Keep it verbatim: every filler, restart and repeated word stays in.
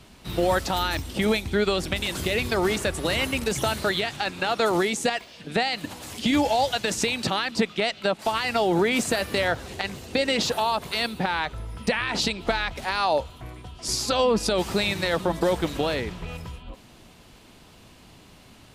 More time, queuing through those minions, getting the resets, landing the stun for yet another reset, then Q ult at the same time to get the final reset there and finish off Impact, dashing back out. So, so clean there from Broken Blade.